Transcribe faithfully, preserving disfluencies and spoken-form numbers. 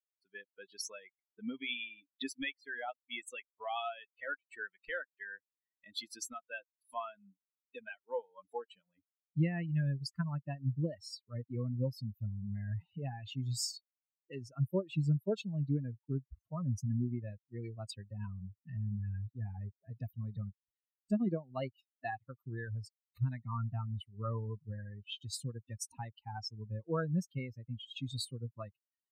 of it, but just like the movie just makes her out to be this like broad caricature of a character, and she's just not that fun in that role, unfortunately. Yeah, you know, it was kind of like that in Bliss, right? The Owen Wilson film, where yeah, she just is unfor- she's unfortunately doing a good performance in a movie that really lets her down, and uh, yeah, I, I definitely don't definitely don't like that her career has kind of gone down this road where she just sort of gets typecast a little bit, or in this case, I think she's just sort of like